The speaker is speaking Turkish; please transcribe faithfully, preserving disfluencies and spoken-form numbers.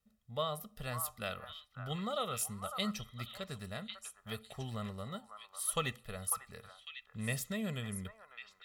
bazı prensipler var. Bunlar arasında en çok dikkat edilen ve kullanılanı solid prensipleri. Nesne yönelimli